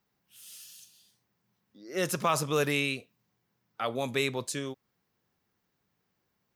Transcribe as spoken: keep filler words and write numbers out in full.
It's a possibility. I won't be able to.